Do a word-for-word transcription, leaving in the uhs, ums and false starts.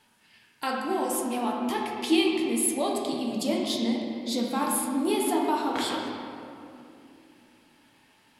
A głos miała tak piękny, słodki i wdzięczny, że Wars nie zawahał się.